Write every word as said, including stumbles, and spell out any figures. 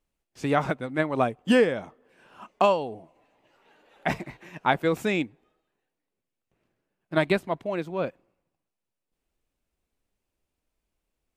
So y'all, the men were like, yeah. Oh, I feel seen. And I guess my point is what?